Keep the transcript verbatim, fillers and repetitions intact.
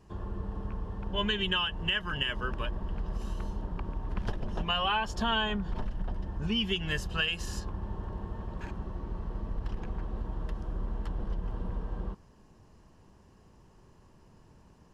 Well, maybe not never, never, but this is my last time leaving this place.